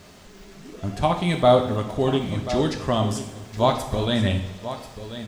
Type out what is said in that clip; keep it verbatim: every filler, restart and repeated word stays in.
I'm talking about a recording of George Crumb's Vox Bolene,